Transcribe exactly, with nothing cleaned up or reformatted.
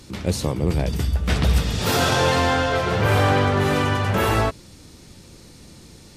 عصام الغالي.